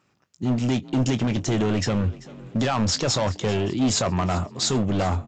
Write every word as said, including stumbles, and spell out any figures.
Inte, li- inte lika mycket tid att liksom granska saker i sömmarna, sola,